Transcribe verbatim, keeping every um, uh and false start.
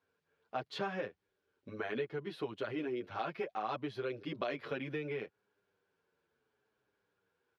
اچھا ہے، میں نے کبھی سوچا ہی نہیں تھا کہ آپ اس رنگ کی بائک خریدیں گے۔